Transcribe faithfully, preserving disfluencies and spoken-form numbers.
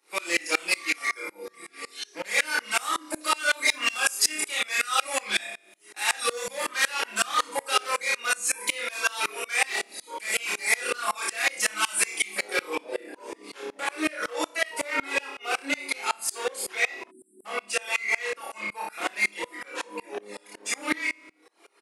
को ले जाने की फिक्र होगी। मेरा नाम पुकारोगे मस्जिद के मीनारों में, ऐ लोगों मेरा नाम पुकारोगे मस्जिद के मीनारों में, कहीं देर ना हो जाए जनाजे की फिक्र होगी। पहले रोते थे मेरा मरने के अफसोस में, हम चले गए तो उनको खाने की फिक्र होगी। चूल्हे